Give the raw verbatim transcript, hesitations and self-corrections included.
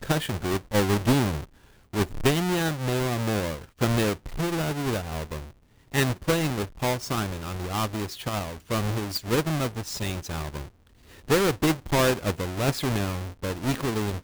percussion group Oregim with Venya Meu Amor from their Pe La Vida album, and playing with Paul Simon on The Obvious Child from his Rhythm of the Saints album. They're a big part of the lesser-known but equally